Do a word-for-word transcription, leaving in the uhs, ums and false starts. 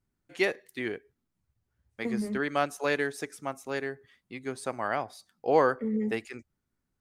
Get do it. Because Mhm. three months later, six months later, you go somewhere else, or Mhm. they can